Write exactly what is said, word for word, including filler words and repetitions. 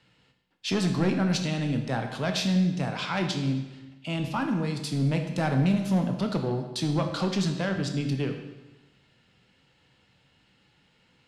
She has a great understanding of data collection, data hygiene, and finding ways to make the data meaningful and applicable to what coaches and therapists need to do.